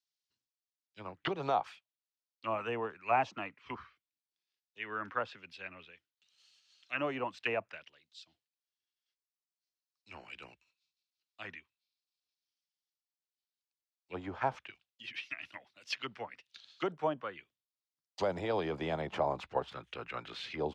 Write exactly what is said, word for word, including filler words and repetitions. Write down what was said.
you know, good enough. Oh, they were last night. Whew, they were impressive in San Jose. I know you don't stay up that late, so. No, I don't. I do. Well, you have to. I know. That's a good point. Good point by you. Glenn Healy of the N H L and Sportsnet uh, joins us. Heels